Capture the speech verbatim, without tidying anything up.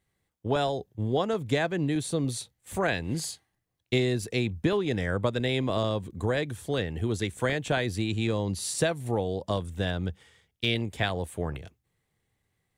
Well, one of Gavin Newsom's friends is a billionaire by the name of Greg Flynn, who is a franchisee. He owns several of them in California.